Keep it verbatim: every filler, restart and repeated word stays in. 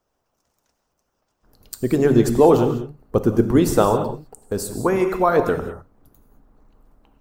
You can hear the explosion, but the debris sound is way quieter.